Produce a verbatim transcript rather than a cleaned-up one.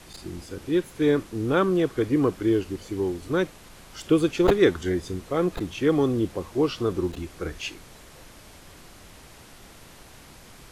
В силу соответствия нам необходимо прежде всего узнать, что за человек Джейсон Фанк и чем он не похож на других врачей.